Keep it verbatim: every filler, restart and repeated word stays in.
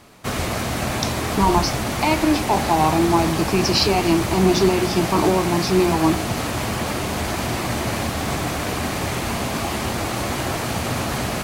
No moatst ek ris ophâlde mei it bekritisearjen en misledigjen fan oarmans leauwen.